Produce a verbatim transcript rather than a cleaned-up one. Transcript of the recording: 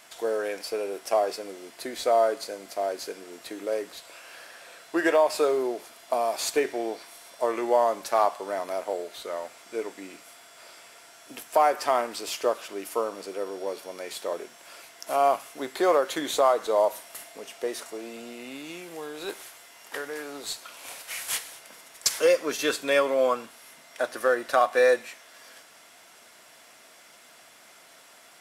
square in so that it ties into the two sides and ties into the two legs. We could also uh, staple our Luan top around that hole, so it'll be five times as structurally firm as it ever was when they started. Uh, we peeled our two sides off, which basically, where is it? There it is. It was just nailed on at the very top edge.